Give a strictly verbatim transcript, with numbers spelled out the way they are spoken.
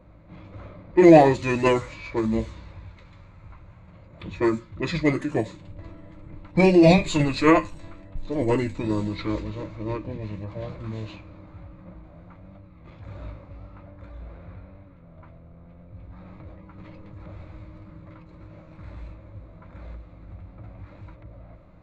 Otherwise, doing there, sorry, no. That's fine. Let's just win the kickoff. Goal lumps in the chat. I don't know when he put that in the chat. Was that for that goal? Was it for that? Who knows?